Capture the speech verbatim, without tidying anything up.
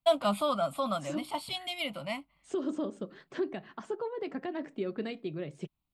なんかそうだ、そうなんだよね。そう、写真で見るとね。そうそうそう。なんか、あそこまで書かなくてよくないっていうぐらい